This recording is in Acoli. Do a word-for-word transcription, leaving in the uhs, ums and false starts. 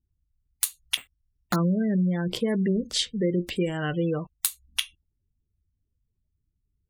Angwen nyaka ki abic bedo pyera aryo.